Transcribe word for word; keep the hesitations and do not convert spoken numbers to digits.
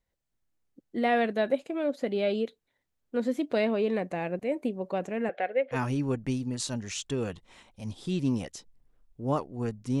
La verdad es que me gustaría ir, no sé si puedes hoy en la tarde, tipo cuatro de la tarde, How porque he would be misunderstood and heeding it. What would